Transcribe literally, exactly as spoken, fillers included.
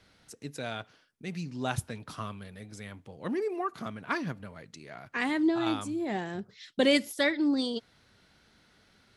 It's, it's a maybe less than common example, or maybe more common. I have no idea. I have no um, idea, but it's certainly